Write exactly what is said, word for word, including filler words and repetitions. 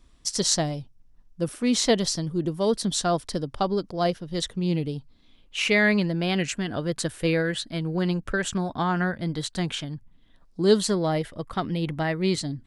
It's to say, the free citizen who devotes himself to the public life of his community, sharing in the management of its affairs and winning personal honor and distinction, lives a life accompanied by reason.